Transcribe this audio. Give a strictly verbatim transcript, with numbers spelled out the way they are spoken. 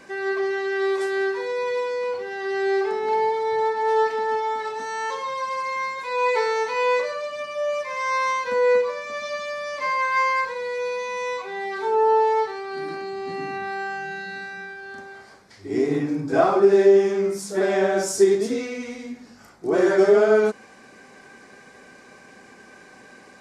In Dublin's fair city, where